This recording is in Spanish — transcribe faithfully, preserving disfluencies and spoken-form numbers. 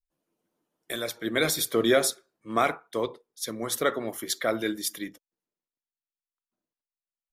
En las primeras historias, Mark Todd se muestra como fiscal del distrito.